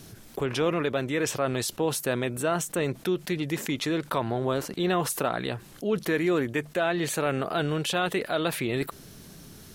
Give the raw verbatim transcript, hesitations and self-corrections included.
Quel giorno le bandiere saranno esposte a mezz'asta in tutti gli edifici del Commonwealth in Australia. Ulteriori dettagli saranno annunciati alla fine di